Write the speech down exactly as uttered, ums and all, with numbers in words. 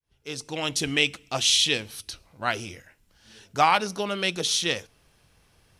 is going to make a shift right here. God is going to make a shift.